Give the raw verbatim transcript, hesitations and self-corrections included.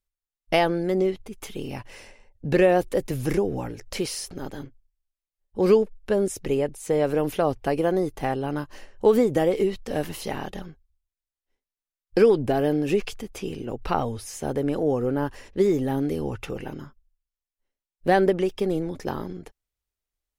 En minut i tre bröt ett vrål tystnaden, och ropen spred sig över de flata granithällarna och vidare ut över fjärden. Roddaren ryckte till och pausade med årorna vilande i årtullarna. Vände blicken in mot land.